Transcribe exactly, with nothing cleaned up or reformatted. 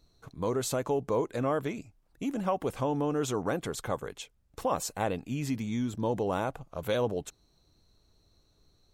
motorcycle, boat, and R V. Even help with homeowners or renters coverage. Plus, add an easy-to-use mobile app available to